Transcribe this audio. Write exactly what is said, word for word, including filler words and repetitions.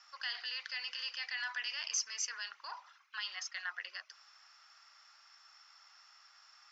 तो कैलकुलेट करने के लिए क्या करना पड़ेगा, इसमें से वन को माइनस करना पड़ेगा। तो